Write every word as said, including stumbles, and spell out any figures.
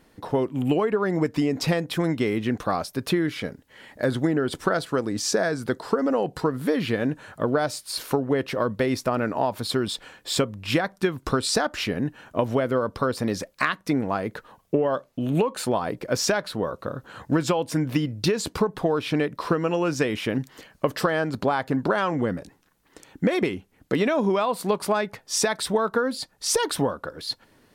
quote, loitering with the intent to engage in prostitution. As Weiner's press release says, the criminal provision, arrests for which are based on an officer's subjective perception of whether a person is acting like or looks like a sex worker, results in the disproportionate criminalization of trans, black, and brown women. Maybe, but you know who else looks like sex workers? Sex workers.